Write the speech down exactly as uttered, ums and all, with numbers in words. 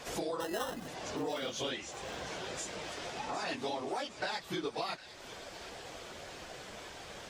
Four to one, Royals lead. Ryan going right back through the box.